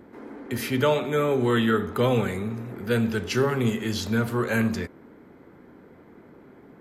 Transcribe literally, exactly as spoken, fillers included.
If you don't know where you're going, then the journey is never ending.